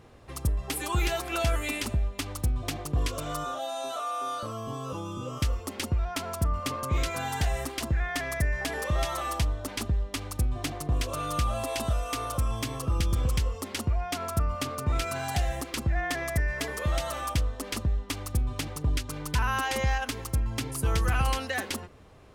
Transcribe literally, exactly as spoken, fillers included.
to your glory.